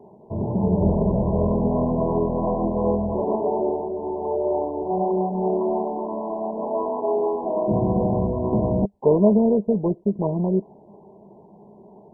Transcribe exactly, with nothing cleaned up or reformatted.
corona ভাইরাসের বৈশ্বিক মহামারী